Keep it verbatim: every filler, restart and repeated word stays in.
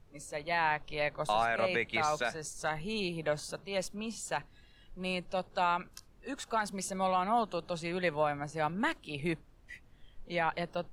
niissä jääkiekossa, skeittauksessa, hiihdossa, ties missä. Niin tota, yksi kans, missä me ollaan oltu tosi ylivoimaisia, on mäkihyppy. Ja, ja tot,